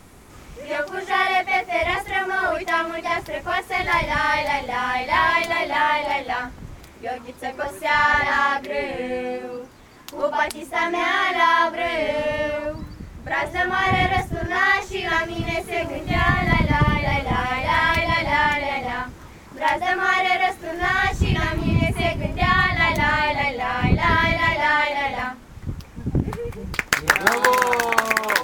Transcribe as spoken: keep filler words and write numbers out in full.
Eu cu jale pe fereastră mă uitam, uitam spre coase, la la la la la la la la la. Gheorghiță cosea la grâu, cu Batista mea la brâu. Brază mare răsturna și la mine se gândea, la la la la la la la la la. Brază mare răsturna și la mine se gândea, la la la la la la la la la. Bravo!